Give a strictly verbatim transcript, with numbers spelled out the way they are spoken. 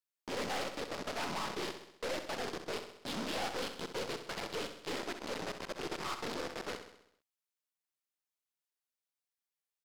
இரண்டாயிரத்தி ஒன்பதாம் ஆண்டில் திரைப்பட சுவை இந்தியாவில் இந்த விற்பனையில் இருபத்தி இரண்டு சதவீதமாக இருந்தது.